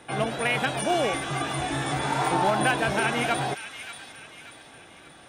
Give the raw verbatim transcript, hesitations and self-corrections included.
ลงเปลทั้งคู่อุบลราชธานีครับ